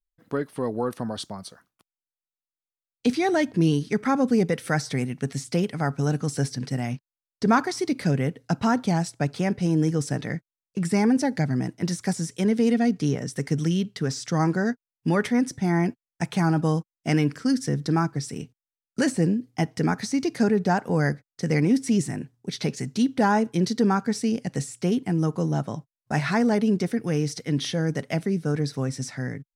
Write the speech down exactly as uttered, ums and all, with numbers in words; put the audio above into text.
break for a word from our sponsor. If you're like me, you're probably a bit frustrated with the state of our political system today. Democracy Decoded, a podcast by Campaign Legal Center, examines our government and discusses innovative ideas that could lead to a stronger, more transparent, accountable, and inclusive democracy. Listen at democracy decoded dot org to their new season, which takes a deep dive into democracy at the state and local level by highlighting different ways to ensure that every voter's voice is heard.